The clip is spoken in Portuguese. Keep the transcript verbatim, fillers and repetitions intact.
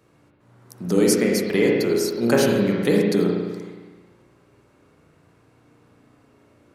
Dois cães pretos? um cachorrinho preto?